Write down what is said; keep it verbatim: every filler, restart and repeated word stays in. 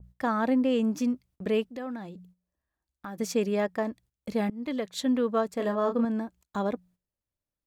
കാറിൻറെ engine break down ആയി, അത് ശരിയാക്കാൻ രണ്ട് ലക്ഷം രൂപ ചെലവാകുമെന്ന് അവർ